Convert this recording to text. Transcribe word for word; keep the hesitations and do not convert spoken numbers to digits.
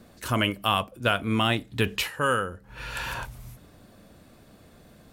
coming up that might deter